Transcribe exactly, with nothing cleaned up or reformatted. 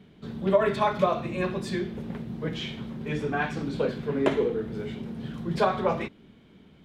We've already talked about the amplitude, which is the maximum displacement from the equilibrium position. We've talked about the